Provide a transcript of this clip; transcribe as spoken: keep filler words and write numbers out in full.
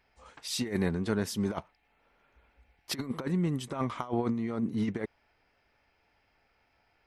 씨엔엔은 전했습니다. 지금까지 민주당 하원의원 이백